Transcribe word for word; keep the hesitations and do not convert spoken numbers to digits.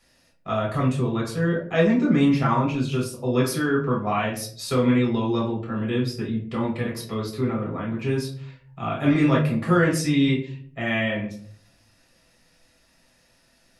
uh, come to Elixir. I think the main challenge is just Elixir provides so many low-level primitives that you don't get exposed to in other languages. Uh, I mean, like concurrency and